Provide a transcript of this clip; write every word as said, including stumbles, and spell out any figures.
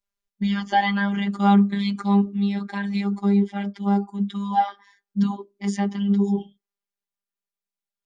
Bihotzaren aurreko aurpegiko miokardioko infartu akutua du esaten dugu.